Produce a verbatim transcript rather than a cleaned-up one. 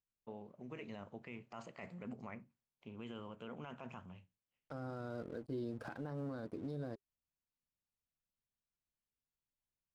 Ồ, ông quyết định là ok, tao sẽ cải tổ lại bộ máy. Thì bây giờ tớ cũng đang căng thẳng này. Ờ, vậy thì khả năng là kiểu như là